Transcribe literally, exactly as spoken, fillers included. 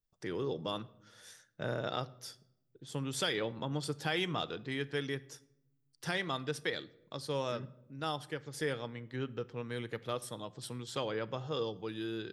till Urban. Eh, att, som du säger, man måste tajma det. Det är ju ett väldigt tajmande spel. Alltså, mm. när ska jag placera min gubbe på de olika platserna? För som du sa, jag behöver ju